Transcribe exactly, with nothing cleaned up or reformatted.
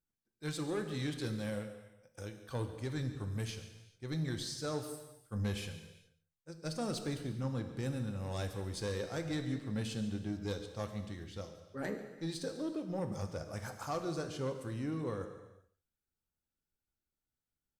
There's a word you used in there uh, called giving permission, giving yourself permission. That's not a space we've normally been in in our life where we say, I give you permission to do this, talking to yourself. Right. Can you say a little bit more about that? Like, how does that show up for you? Or